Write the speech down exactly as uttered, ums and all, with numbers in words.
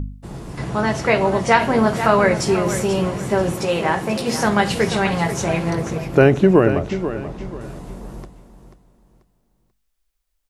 Well, that's great. Well, we'll definitely look forward to seeing those data. Thank you so much for joining us today. Really appreciate it. Thank you very much.